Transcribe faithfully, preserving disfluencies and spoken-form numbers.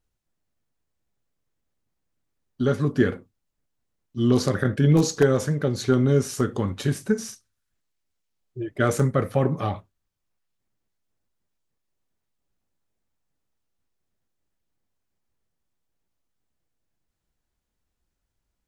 Les Luthier, los argentinos que hacen canciones eh, con chistes y que hacen perform... Ah,